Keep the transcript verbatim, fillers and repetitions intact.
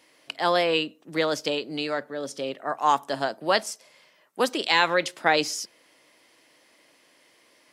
L A real estate and New York real estate are off the hook. What's what's the average price